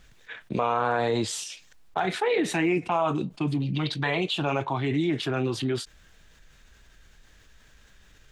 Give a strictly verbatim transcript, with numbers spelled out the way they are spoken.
Mas aí foi isso. Aí tá tudo muito bem, tirando a correria, tirando os meus